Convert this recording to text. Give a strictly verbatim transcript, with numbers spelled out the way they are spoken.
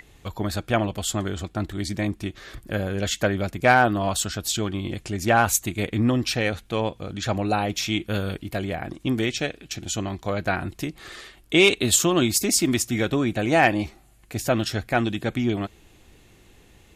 come sappiamo lo possono avere soltanto i residenti eh, della città di Vaticano, associazioni ecclesiastiche e non certo eh, diciamo laici eh, italiani. Invece ce ne sono ancora tanti e, e sono gli stessi investigatori italiani che stanno cercando di capire una